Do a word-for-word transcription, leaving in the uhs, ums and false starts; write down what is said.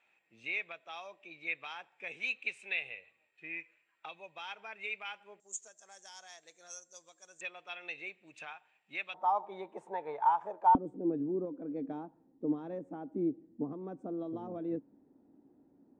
ये बताओ कि ये बात कही किसने है? ठीक। अब वो बार बार यही बात वो पूछता चला जा रहा है, लेकिन हज़रत अबू बकर रज़ियल्लाहु ताला ने यही पूछा, ये बताओ कि ये किसने कही? आखिरकार उसने मजबूर होकर के कहा, तुम्हारे साथी मोहम्मद सल्लल्लाहु अलैहि वसल्लम